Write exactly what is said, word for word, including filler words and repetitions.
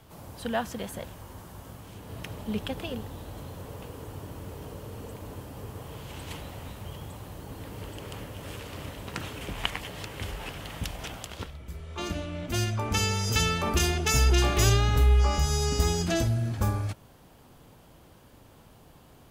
så löser det sig. Lycka till!